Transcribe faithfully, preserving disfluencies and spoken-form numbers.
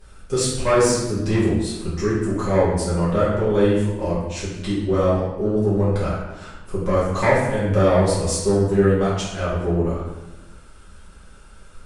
This place is the devil's for dreadful colds, and I don't believe I should get well all the winter, for both cough and bowels are still very much out of order.